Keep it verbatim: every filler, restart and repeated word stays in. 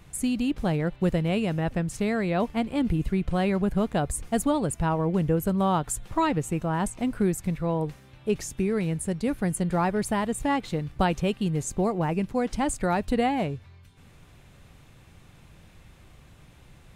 C D player with an A M F M stereo and M P three player with hookups, as well as power windows and locks, privacy glass, and cruise control. Experience a difference in driver satisfaction by taking this sport wagon for a test drive today.